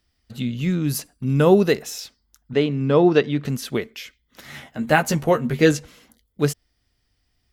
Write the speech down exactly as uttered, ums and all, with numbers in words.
you use know this. They know that you can switch. And that's important because with